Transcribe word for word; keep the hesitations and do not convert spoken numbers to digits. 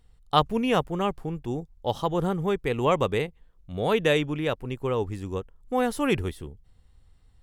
আপুনি আপোনাৰ ফোনটো অসাৱধান হৈ পেলোৱাৰ বাবে মই দায়ী বুলি আপুনি কৰা অভিযোগত মই আচৰিত হৈছোঁ।